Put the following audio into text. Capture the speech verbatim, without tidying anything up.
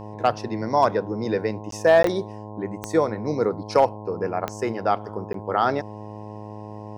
Tracce di memoria duemilaventisei, l'edizione numero diciotto della rassegna d'arte contemporanea.